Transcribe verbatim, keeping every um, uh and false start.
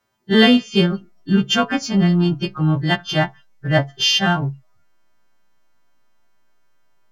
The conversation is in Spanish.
Layfield luchó ocasionalmente como Blackjack Bradshaw.